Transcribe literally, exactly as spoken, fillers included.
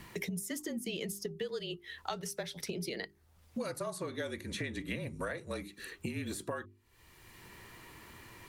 the consistency and stability of the special teams unit. Well, it's also a guy that can change a game, right? Like, you need to spark